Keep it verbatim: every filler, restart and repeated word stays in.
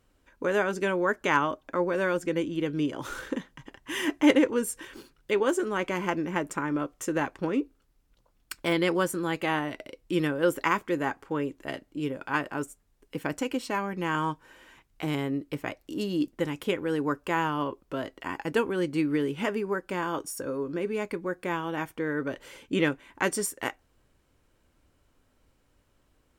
whether I was going to work out or whether I was going to eat a meal. And it was, it wasn't like I hadn't had time up to that point. And it wasn't like I, you know, it was after that point that, you know, I, I was, if I take a shower now and if I eat, then I can't really work out, but I, I don't really do really heavy workouts. So maybe I could work out after, but, you know, I just, I,